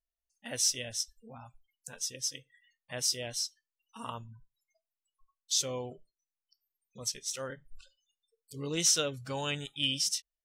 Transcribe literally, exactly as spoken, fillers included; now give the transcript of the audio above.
S C S. Wow, not C S C. S C S. Um, so let's get started. The release of Going East